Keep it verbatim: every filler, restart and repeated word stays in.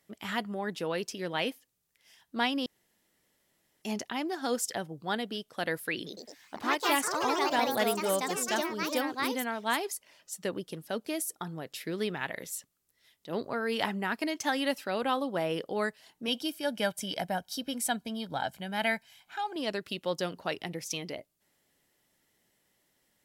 add more joy to your life? My name and I'm the host of Wanna Be Clutter Free, a podcast all about letting go of the stuff we don't need in our lives so that we can focus on what truly matters. Don't worry, I'm not going to tell you to throw it all away or make you feel guilty about keeping something you love, no matter how many other people don't quite understand it.